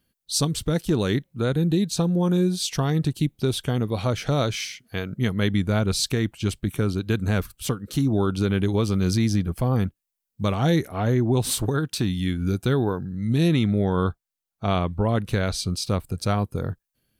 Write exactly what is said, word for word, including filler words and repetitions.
Some speculate that indeed someone is trying to keep this kind of a hush-hush, and you know maybe that escaped just because it didn't have certain keywords in it. It wasn't as easy to find. But I, I will swear to you that there were many more uh, broadcasts and stuff that's out there.